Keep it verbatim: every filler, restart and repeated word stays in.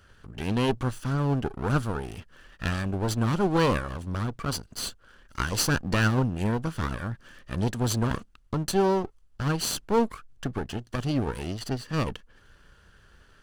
in a profound reverie, and was not aware of my presence. I sat down near the fire, and it was not until I spoke to Bridget that he raised his head.